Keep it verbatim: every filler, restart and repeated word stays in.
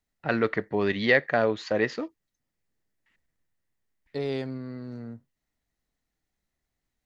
a lo que podría causar eso. Em,